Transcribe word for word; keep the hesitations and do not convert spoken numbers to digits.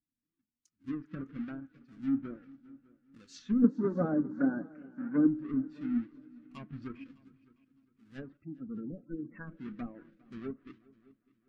He's going to come back to rebuild. And as soon as he arrives back, he runs into opposition. He has people that are not very happy about the work that